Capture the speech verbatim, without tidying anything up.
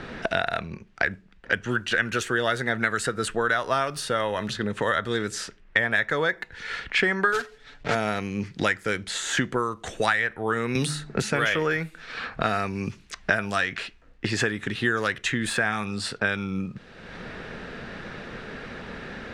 Um, I, I'm just realizing I've never said this word out loud, so I'm just going to for I believe it's anechoic chamber. Um, like the super quiet rooms, essentially. Right. Um, and like he said he could hear like two sounds, and